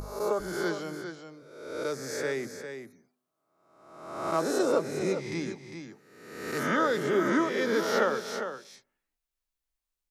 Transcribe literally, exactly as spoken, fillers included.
Vision doesn't save you. Now this is a big deal. If you're a Jew, you're in the church.